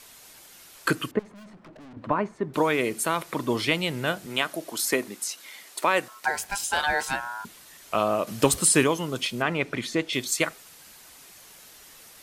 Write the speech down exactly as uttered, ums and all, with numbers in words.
Като те снесат около двайсет броя яйца в продължение на няколко седмици. Това е доста сериозно, а, доста сериозно начинание, при все, че всяко